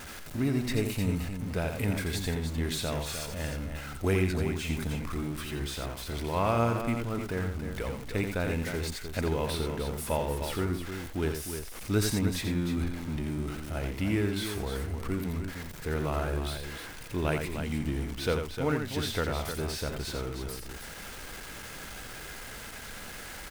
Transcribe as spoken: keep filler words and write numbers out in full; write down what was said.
really taking that interest in yourself and ways in which you can improve yourself. There's a lot of people out there who don't take that interest and who also don't follow through with listening to new ideas for improving their lives like you do. So I wanted to just start off this episode with